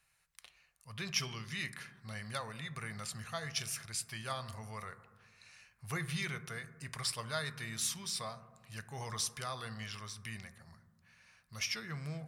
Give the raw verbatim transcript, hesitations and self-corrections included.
Один чоловік на ім'я Олібрий, насміхаючись з християн, говорив: «Ви вірите і прославляєте Ісуса, якого розп'яли між розбійниками». На що йому